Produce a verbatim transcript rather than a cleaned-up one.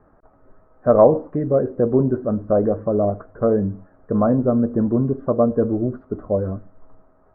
Herausgeber ist der Bundesanzeiger Verlag, Köln, gemeinsam mit dem Bundesverband der Berufsbetreuer.